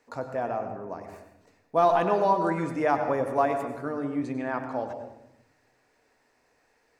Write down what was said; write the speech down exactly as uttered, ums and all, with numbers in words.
cut that out of their life. Well, I no longer use the app Way of Life. I'm currently using an app called